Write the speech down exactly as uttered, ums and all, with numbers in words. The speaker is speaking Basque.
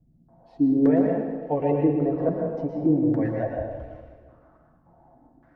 Zioen oraindik letra txiki gogoeta.